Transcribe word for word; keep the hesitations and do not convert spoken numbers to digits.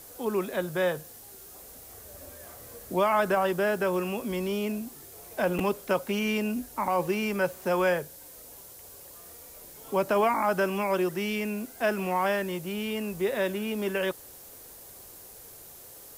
أولو الألباب، وعد عباده المؤمنين المتقين عظيم الثواب، وتوعد المعرضين المعاندين بأليم العقاب.